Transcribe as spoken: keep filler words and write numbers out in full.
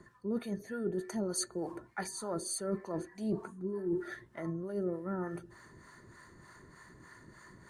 Looking through the telescope, I saw a circle of deep blue and little round